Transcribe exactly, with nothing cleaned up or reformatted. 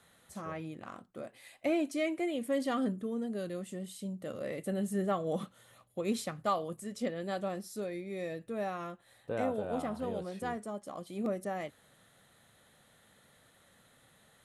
差异啦。对，哎，今天跟你分享很多那个留学心得，哎，真的是让我回想到我之前的那段岁月。对啊，哎，对啊，对啊，我我想说，很有我们再趣。找找机会再